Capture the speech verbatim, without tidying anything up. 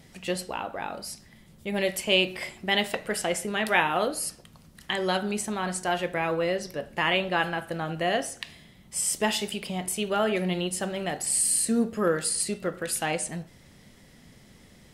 just wow brows. You're gonna take Benefit Precisely My Brows. I love me some Anastasia Brow Wiz, but that ain't got nothing on this. Especially if you can't see well, you're gonna need something that's super, super precise. And